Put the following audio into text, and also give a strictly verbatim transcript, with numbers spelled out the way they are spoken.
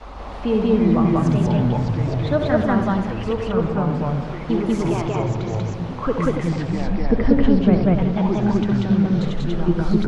别欲往往 stay. Shove sounds like look from he was scared. Quick, quick, the country's ready and it's time to